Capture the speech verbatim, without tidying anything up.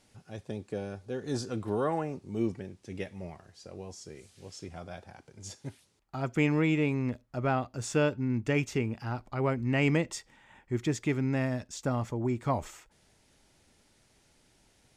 I think uh, there is a growing movement to get more. So we'll see. We'll see how that happens. I've been reading about a certain dating app, I won't name it, who've just given their staff a week off.